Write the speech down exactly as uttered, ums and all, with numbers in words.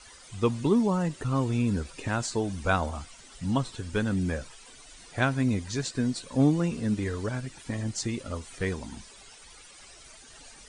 The blue-eyed Colleen of Castle Bala must have been a myth, having existence only in the erratic fancy of Phelim.